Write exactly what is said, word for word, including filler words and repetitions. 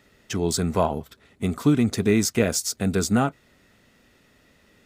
individuals involved, including today's guests, and does not